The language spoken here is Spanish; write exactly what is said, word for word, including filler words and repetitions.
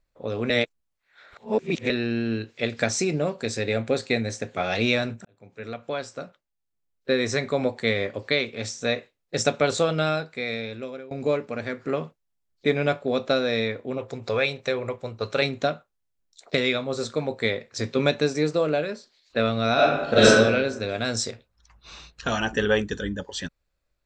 o de una o el, el casino, que serían pues quienes te pagarían al cumplir la apuesta, te dicen como que, ok, este, esta persona que logre un gol, por ejemplo, tiene una cuota de uno punto veinte, uno punto treinta, que digamos es como que si tú metes diez dólares, te van a dar tres dólares de ganancia. Ya ganaste el veinte, treinta por ciento.